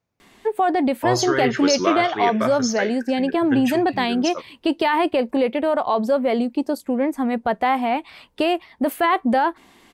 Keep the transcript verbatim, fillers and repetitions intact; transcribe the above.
For the difference in calculated and observe values, यानी कि हम रीजन बताएंगे कि क्या है कैलकुलेटेड और ऑब्जर्व वैल्यू की। तो स्टूडेंट्स हमें पता है कि द फैक्ट द